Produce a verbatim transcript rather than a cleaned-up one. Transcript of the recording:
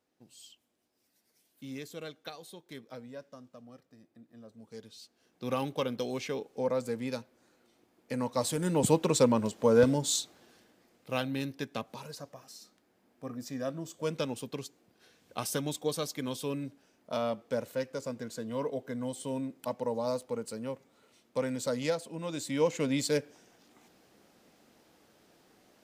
Y eso era el caso que había tanta muerte en, en las mujeres. Duraron cuarenta y ocho horas de vida. En ocasiones nosotros, hermanos, podemos realmente tapar esa paz. Porque si darnos cuenta, nosotros hacemos cosas que no son uh, perfectas ante el Señor o que no son aprobadas por el Señor. Pero en Isaías uno dieciocho dice: